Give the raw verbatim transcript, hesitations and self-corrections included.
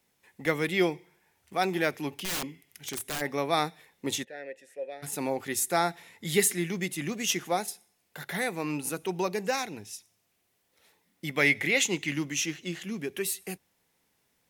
говорил Евангелие от Луки, шестая глава, мы читаем эти слова самого Христа. «Если любите любящих вас, какая вам за то благодарность? Ибо и грешники, любящих их, любят». То есть это